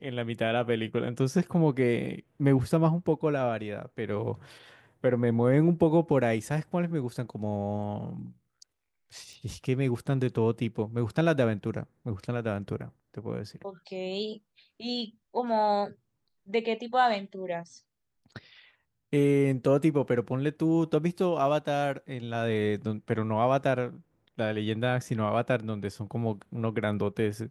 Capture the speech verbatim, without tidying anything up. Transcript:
en la mitad de la película. Entonces como que me gusta más un poco la variedad, pero, pero me mueven un poco por ahí. ¿Sabes cuáles me gustan? Como... sí, es que me gustan de todo tipo. Me gustan las de aventura. Me gustan las de aventura, te puedo decir. Ok. ¿Y como de qué tipo de aventuras? Eh, en todo tipo, pero ponle tú, ¿tú has visto Avatar en la de, don- pero no Avatar, la de leyenda, sino Avatar donde son como unos grandotes